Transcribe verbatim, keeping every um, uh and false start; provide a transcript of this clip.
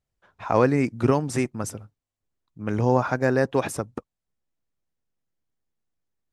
حوالي جرام زيت مثلا، من اللي هو حاجة لا تحسب.